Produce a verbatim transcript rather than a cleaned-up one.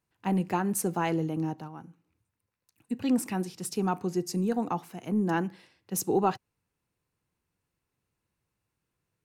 eine ganze Weile länger dauern. Übrigens kann sich das Thema Positionierung auch verändern. Das beobachten